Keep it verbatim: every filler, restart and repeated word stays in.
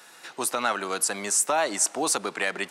Устанавливаются места и способы приобретения